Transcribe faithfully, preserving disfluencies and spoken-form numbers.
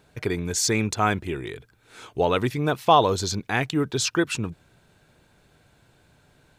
bracketing the same time period, while everything that follows is an accurate description of